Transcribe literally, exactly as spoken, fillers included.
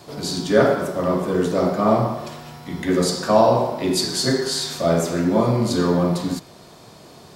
This is Jeff with Hunt Outfitters dot com. You can give us a call, eight six six, five three one, zero one two three.